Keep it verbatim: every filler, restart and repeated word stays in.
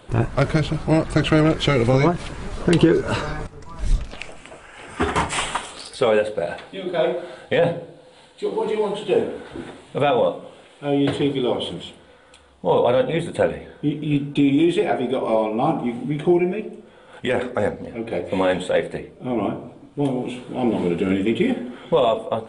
Right. Okay, sir. All right, thanks very much. Sorry to bother you. Thank you. Sorry, that's better. You okay? Yeah. Do you, what do you want to do? About what? Oh, your T V licence. Well, I don't use the telly. You, you, do you use it? Have you got it online? You recording me? Yeah, I am. Yeah. Okay. For my own safety. All right. Well, I'm not going to do anything to you. Well, I've, I've